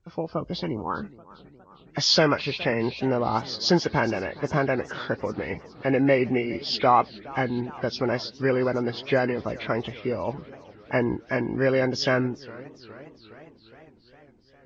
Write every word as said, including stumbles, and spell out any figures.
the full focus anymore. So much has changed in the last, since the pandemic. The pandemic crippled me, and it made me stop, and that's when I really went on this journey of like trying to heal and, and really understand